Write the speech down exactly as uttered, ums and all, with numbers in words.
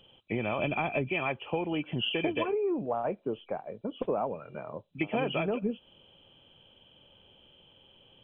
You know, and I, again, I've totally considered so why it. Why do you like this guy? That's what I want to know. Because I, mean, I know his.